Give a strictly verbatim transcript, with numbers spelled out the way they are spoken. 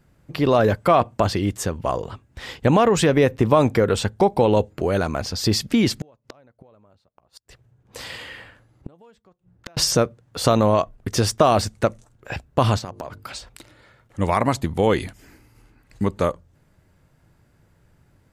vankilaa ja kaappasi itsevallan. Ja Marusia vietti vankeudessa koko loppuelämänsä, siis viisi vuotta aina kuolemaansa asti. No voisiko tässä sanoa itse asiassa taas, että paha saa palkkansa? No varmasti voi, mutta